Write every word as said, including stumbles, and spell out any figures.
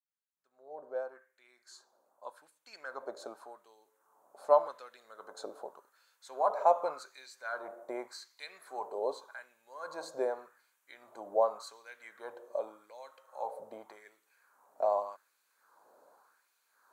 the mode where it takes a fifty megapixel photo from a thirteen megapixel photo. So what happens is that it takes ten photos and merges them into one so that you get a lot of detail. Uh,